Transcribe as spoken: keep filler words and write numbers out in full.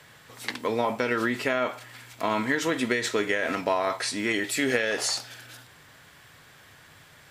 a lot better recap. Um, here's what you basically get in a box. You get your two hits,